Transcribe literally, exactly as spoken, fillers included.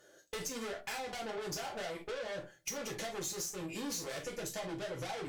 It's either Alabama wins outright or Georgia covers this thing easily. I think that's probably better value